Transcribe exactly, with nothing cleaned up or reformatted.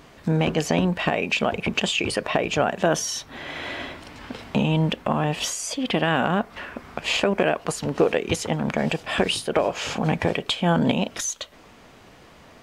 magazine page. Like you could just use a page like this. And I've set it up, I've filled it up with some goodies, and I'm going to post it off when I go to town next.